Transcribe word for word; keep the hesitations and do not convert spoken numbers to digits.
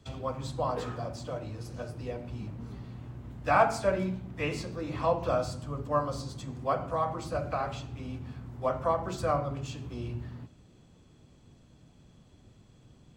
the one who sponsored that study as, as the M P. That study basically helped us to inform us as to what proper setback should be, what proper sound limit should be,